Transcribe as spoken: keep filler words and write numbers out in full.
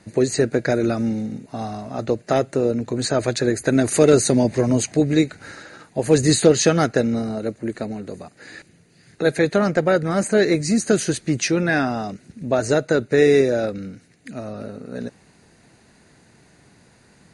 Poziție pe care l-am adoptat în Comisia Afaceri Externe fără să mă pronunț public au fost distorsionate în Republica Moldova. Referitor la întrebarea dumneavoastră, există suspiciunea bazată pe uh, uh,